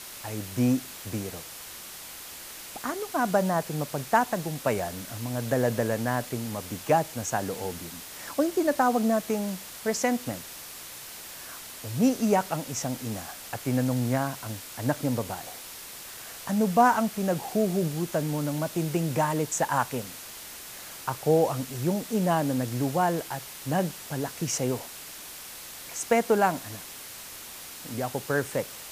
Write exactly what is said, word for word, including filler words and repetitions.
ay di biro. Paano nga ba natin mapagtatagumpayan ang mga dala-dala nating mabigat na saloobin o yung tinatawag nating resentment? Umiiyak ang isang ina at tinanong niya ang anak niyang babae, "Ano ba ang pinaghuhugutan mo ng matinding galit sa akin? Ako ang iyong ina na nagluwal at nagpalaki sa'yo. Respeto lang, anak. Hindi ako perfect.